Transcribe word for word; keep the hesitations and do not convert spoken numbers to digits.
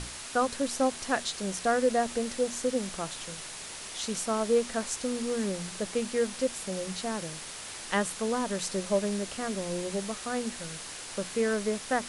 felt herself touched and started up into a sitting posture. She saw the accustomed room, the figure of Dixon in shadow, as the latter stood holding the candle a little behind her, for fear of the effect